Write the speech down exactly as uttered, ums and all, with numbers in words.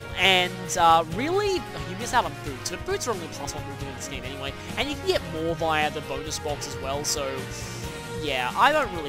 And uh, really, you miss out on boots, but boots are only plus one movement in this game anyway, and you can get more via the bonus box as well, so yeah, I don't really